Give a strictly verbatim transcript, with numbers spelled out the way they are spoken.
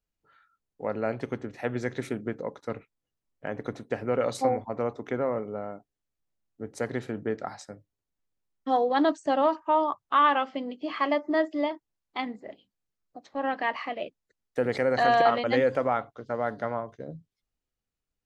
ولا انت كنت بتحبي تذاكري في البيت اكتر؟ يعني انت كنت بتحضري اصلا هو محاضرات وكده، ولا بتذاكري في البيت احسن؟ هو انا بصراحة اعرف ان في حالات نازلة، انزل اتفرج على الحالات. انت قبل كده دخلتي آه لان عملية تبع تبع الجامعة وكده؟